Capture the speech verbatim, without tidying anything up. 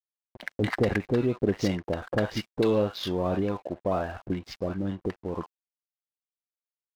El territorio presenta casi toda su área ocupada, principalmente por